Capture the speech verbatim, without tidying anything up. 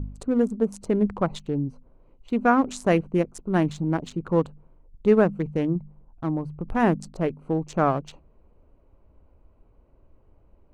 To Elizabeth's timid questions, she vouchsafed the explanation that she could do everything and was prepared to take full charge.